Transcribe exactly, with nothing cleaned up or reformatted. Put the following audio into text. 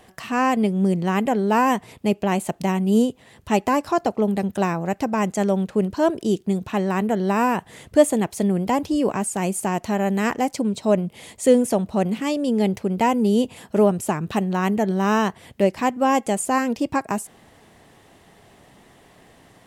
ค่า หนึ่งหมื่น ล้านดอลลาร์ในปลายสัปดาห์นี้ภายใต้ข้อตกลงดังกล่าวรัฐบาลจะลงทุนเพิ่มอีก หนึ่งพัน ล้านดอลลาร์เพื่อสนับสนุนด้านที่อยู่อาศัยสาธารณะและชุมชนซึ่งส่งผลให้มีเงินทุนด้านนี้รวม สามพัน ล้านดอลลาร์โดยคาดว่าจะสร้างที่พักอาศัย